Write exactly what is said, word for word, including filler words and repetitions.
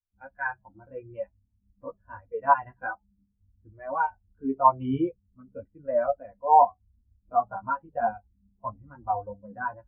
อาการของมะเร็งเนี่ยลดหายไปได้นะครับถึงแม้ว่าคือตอนนี้มันเกิดขึ้นแล้วแต่ก็เราสามารถที่จะผ่อนให้มันเบาลงไปได้นะ